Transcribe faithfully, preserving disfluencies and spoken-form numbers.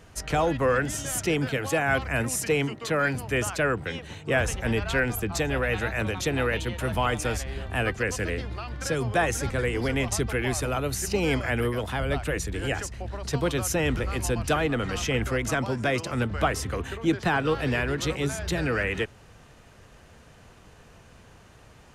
Skull burns, steam comes out, and steam turns this turbine. Yes, and it turns the generator, and the generator provides us electricity. So basically, we need to produce a lot of steam, and we will have electricity, yes. To put it simply, it's a dynamo machine, for example, based on a bicycle. You pedal, and energy is generated.